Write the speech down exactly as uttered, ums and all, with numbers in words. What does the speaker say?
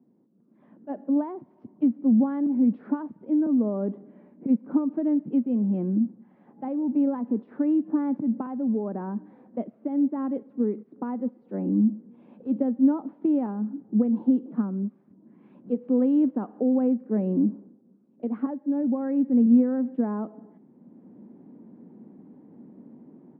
But blessed is the one who trusts in the Lord, whose confidence is in him. They will be like a tree planted by the water that sends out its roots by the stream. It does not fear when heat comes. Its leaves are always green. It has no worries in a year of drought,